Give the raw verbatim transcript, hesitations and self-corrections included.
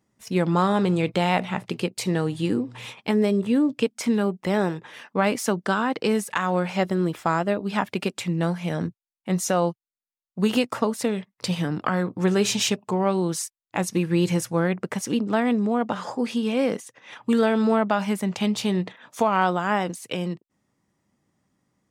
Your mom and your dad have to get to know you, and then you get to know them, right? So God is our Heavenly Father. We have to get to know him. And so we get closer to him. Our relationship grows as we read his word because we learn more about who he is. We learn more about his intention for our lives. And